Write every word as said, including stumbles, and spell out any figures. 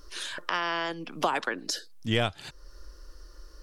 and vibrant. Yeah.